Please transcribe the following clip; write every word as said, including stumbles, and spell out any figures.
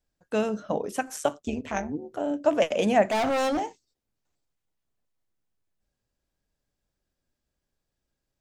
cơ hội xác suất chiến thắng có có vẻ như là cao hơn á.